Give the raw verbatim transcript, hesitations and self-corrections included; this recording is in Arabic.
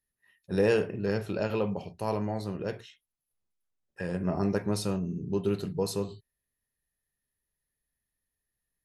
اللي هي اللي هي في الأغلب بحطها على معظم الأكل. آه، عندك مثلا بودرة البصل.